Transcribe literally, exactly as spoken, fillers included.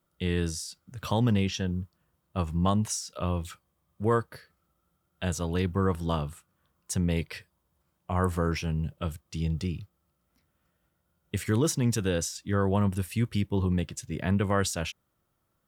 is the culmination of months of work as a labor of love to make our version of D and D. If you're listening to this, you're one of the few people who make it to the end of our session.